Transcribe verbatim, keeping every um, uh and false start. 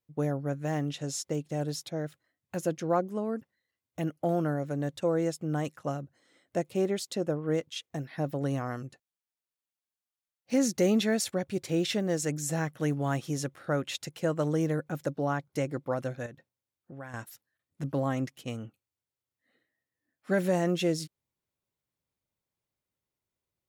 where revenge has staked out his turf as a drug lord and owner of a notorious nightclub that caters to the rich and heavily armed. His dangerous reputation is exactly why he's approached to kill the leader of the Black Dagger Brotherhood, Wrath, the Blind King. Revenge is